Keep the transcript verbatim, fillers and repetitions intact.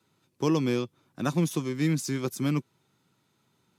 פול אומר, אנחנו מסובבים סביב עצמנו